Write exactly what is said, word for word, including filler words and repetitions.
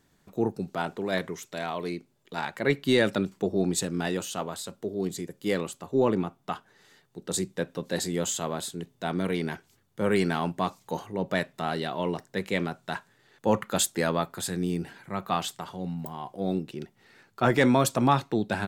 kurkunpään tulehdusta ja oli lääkäri kieltänyt puhumisen. Mä jossain vaiheessa puhuin siitä kiellosta huolimatta, mutta sitten totesin jossain vaiheessa nyt tämä mörinä, pörinä on pakko lopettaa ja olla tekemättä podcastia, vaikka se niin rakasta hommaa onkin. Kaikenmoista mahtuu tähän